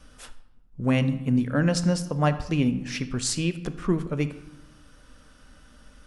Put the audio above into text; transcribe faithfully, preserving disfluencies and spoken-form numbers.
When, in the earnestness of my pleading, she perceived the proof of a